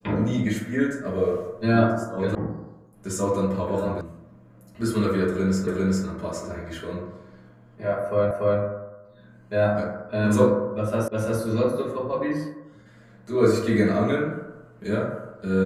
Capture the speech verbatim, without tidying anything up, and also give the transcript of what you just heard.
nie gespielt, aber ja. das, dauert, das dauert dann ein paar Wochen, bis man da wieder drin ist, drin ist und dann passt es eigentlich schon. Ja, voll, voll. Ja, ja. Ähm, so. was, hast, was hast du sonst so für Hobbys? Du, also ich gehe gerne angeln, ja. Äh,